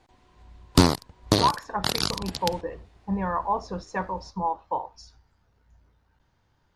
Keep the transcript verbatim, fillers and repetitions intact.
Blocks are frequently folded, and there are also several small faults.